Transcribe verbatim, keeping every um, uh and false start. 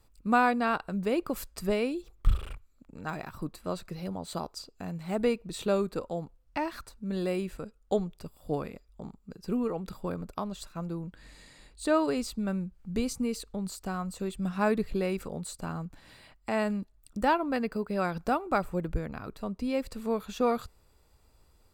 Maar na een week of twee, pff, nou ja goed, was ik het helemaal zat. En heb ik besloten om echt mijn leven om te gooien. Om het roer om te gooien, om het anders te gaan doen. Zo is mijn business ontstaan, zo is mijn huidige leven ontstaan. En daarom ben ik ook heel erg dankbaar voor de burn-out. Want die heeft ervoor gezorgd